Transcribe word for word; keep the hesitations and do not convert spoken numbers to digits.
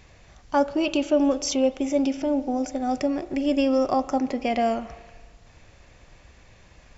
I'll create different moods to represent different worlds and ultimately they will all come together.